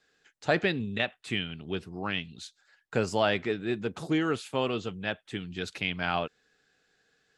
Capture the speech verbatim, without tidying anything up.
Type in Neptune with rings, because like the, the clearest photos of Neptune just came out.